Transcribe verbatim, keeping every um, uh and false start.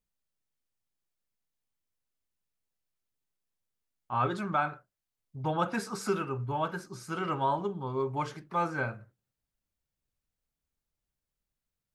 Abicim ben domates ısırırım. Domates ısırırım, aldın mı? Böyle boş gitmez yani.